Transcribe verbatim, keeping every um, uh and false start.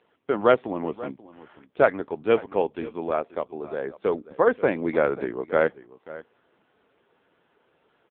been wrestling with some technical difficulties the last couple of days. So first thing we got to do, okay?